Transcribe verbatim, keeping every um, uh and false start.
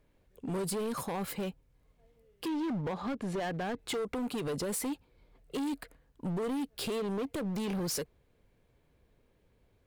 مجھے خوف ہے کہ یہ بہت زیادہ چوٹوں کی وجہ سے ایک برے کھیل میں تبدیل ہو سکتا ہے۔